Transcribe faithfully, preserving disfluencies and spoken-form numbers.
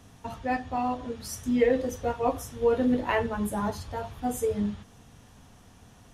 Der Fachwerkbau im Stil des Barocks wurde mit einem Mansarddach versehen.